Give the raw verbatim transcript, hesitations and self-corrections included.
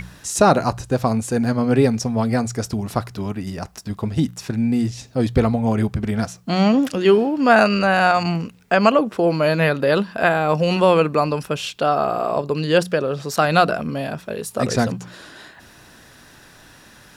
att det fanns en Emma Muren som var en ganska stor faktor i att du kom hit. För ni har ju spelat många år ihop i Brynäs. Mm, jo, men um, Emma låg på mig en hel del. Uh, hon var väl bland de första av de nya spelare som signade med Färjestad. Exakt. Liksom.